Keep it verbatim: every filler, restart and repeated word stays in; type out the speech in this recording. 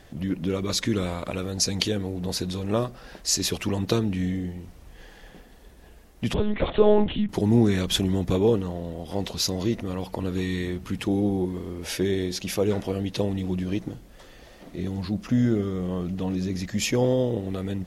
Du, de la bascule à, à la vingt-cinquième ou dans cette zone-là, c'est surtout l'entame du, du troisième carton qui, pour nous, est absolument pas bonne. On rentre sans rythme alors qu'on avait plutôt fait ce qu'il fallait en première mi-temps au niveau du rythme. Et on joue plus euh, dans les exécutions, on amène